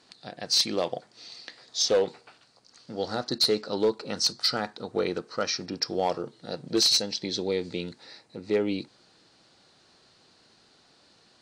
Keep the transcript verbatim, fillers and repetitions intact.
uh, at sea level. So we'll have to take a look and subtract away the pressure due to water. Uh, this essentially is a way of being a very